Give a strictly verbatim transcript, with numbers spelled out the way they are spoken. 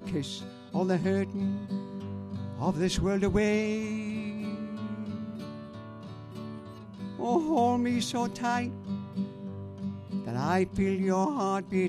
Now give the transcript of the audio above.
kiss all the hurting of this world away. Oh, hold me so tight that I feel your heartbeat